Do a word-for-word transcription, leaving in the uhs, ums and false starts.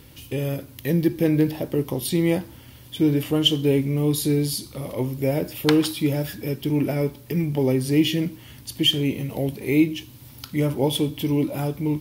uh, independent hypercalcemia. So the differential diagnosis uh, of that, first you have uh, to rule out embolization, especially in old age. You have also to rule out